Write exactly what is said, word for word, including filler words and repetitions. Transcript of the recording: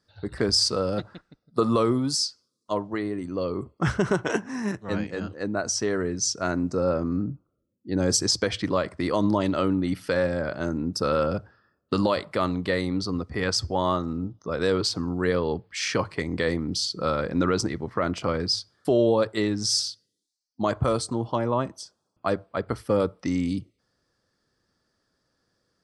because uh, the lows are really low in, right, yeah. in, in that series, and um, you know, it's especially like the online only fare and uh, the light gun games on the P S one. Like there were some real shocking games uh, in the Resident Evil franchise. Four is my personal highlight. I I preferred the